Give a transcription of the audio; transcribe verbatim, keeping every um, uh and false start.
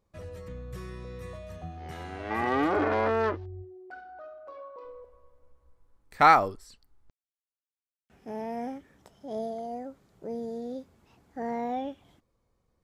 Cows. One, two, three, four.